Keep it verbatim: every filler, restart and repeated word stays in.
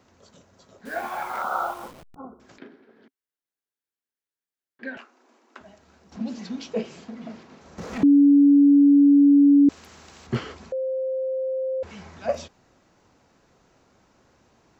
Muss ich zusprechen. Gleich.